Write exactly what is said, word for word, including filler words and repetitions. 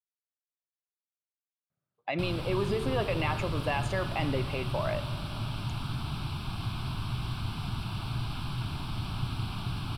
I mean, it was basically like a natural disaster, and they paid for it.